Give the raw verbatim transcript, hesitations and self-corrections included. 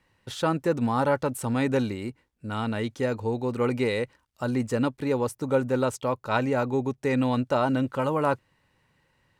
ವರ್ಷಾಂತ್ಯದ್ ಮಾರಾಟದ್ ಸಮಯ್ದಲ್ಲಿ ನಾನ್ ಐಕಿಯಾಗ್ ಹೋಗೋದ್ರೊಳ್ಗೆ ಅಲ್ಲಿ ಜನಪ್ರಿಯ ವಸ್ತುಗಳ್ದೆಲ್ಲ ಸ್ಟಾಕ್ ಖಾಲಿ ಆಗೋಗುತ್ತೇನೋ ಅಂತ ನಂಗ್ ಕಳವಳ ಆಗ್ತಿದೆ.